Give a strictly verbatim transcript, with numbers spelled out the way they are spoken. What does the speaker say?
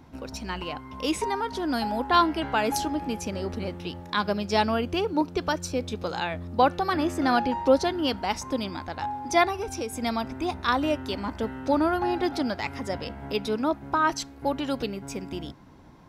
করছেন আলিয়া। এই সিনেমার জন্যই মোটা অঙ্কের পারিশ্রমিক নিচ্ছেন এই অভিনেত্রী। আগামী জানুয়ারিতে মুক্তি পাচ্ছে ট্রিপল আর। বর্তমানে সিনেমাটির প্রচার নিয়ে ব্যস্ত নির্মাতারা। জানা গেছে সিনেমাটিতে আলিয়াকে মাত্র পনেরো মিনিটের জন্য দেখা যাবে। এর জন্য পাঁচ কোটি রুপি নিচ্ছেন তিনি।